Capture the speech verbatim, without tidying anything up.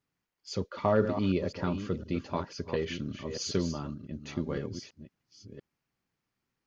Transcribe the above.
So carb E account for the detoxification of suman in two ways.